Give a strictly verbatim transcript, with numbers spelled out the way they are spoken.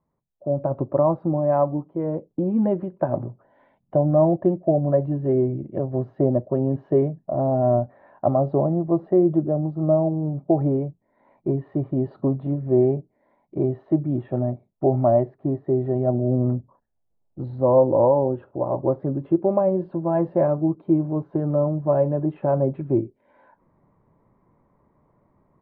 Contato próximo é algo que é inevitável. Então não tem como, né, dizer você, né, conhecer a Amazônia e você, digamos, não correr esse risco de ver esse bicho, né? Por mais que seja em algum zoológico, algo assim do tipo, mas vai ser algo que você não vai, né, deixar, né, de ver.